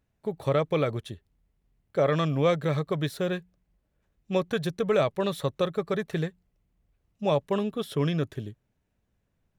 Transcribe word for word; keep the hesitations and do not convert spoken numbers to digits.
କୁ ଖରାପ ଲାଗୁଚି, କାରଣ ନୂଆ ଗ୍ରାହକ ବିଷୟରେ ମୋତେ ଯେତେବେଳେ ଆପଣ ସତର୍କ କରିଥିଲେ, ମୁଁ ଆପଣଙ୍କୁ ଶୁଣିନଥିଲି।